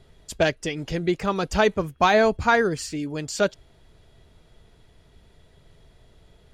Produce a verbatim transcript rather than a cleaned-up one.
Prospecting can become a type of biopiracy when such